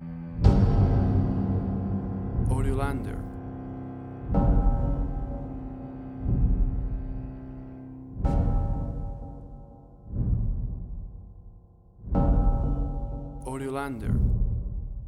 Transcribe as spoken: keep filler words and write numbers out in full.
Orulander. Orulander.